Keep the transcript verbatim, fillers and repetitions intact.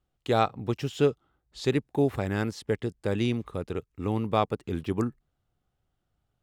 کیٛاہ بہٕ چھُسہٕ سِرپکو فاینانٛس پٮ۪ٹھ تعلیٖم خٲطرٕ لون باپتھ الیجبل؟